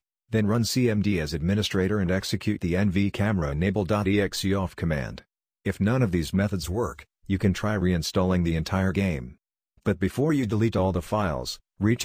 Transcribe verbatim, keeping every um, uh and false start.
Then run C M D as administrator and execute the N V camera enable.exe off command. If none of these methods work, you can try reinstalling the entire game. But before you delete all the files, reach